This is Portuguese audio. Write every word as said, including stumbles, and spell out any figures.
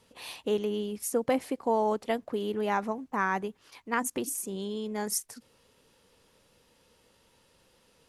Ele super ficou tranquilo e à vontade nas piscinas,